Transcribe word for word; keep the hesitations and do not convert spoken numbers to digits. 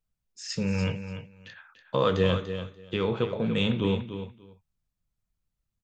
Sim. Olha, eu recomendo